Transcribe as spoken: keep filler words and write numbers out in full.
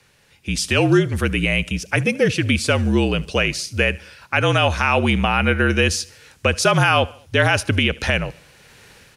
He's still rooting for the Yankees. I think there should be some rule in place that I don't know how we monitor this, but somehow there has to be a penalty.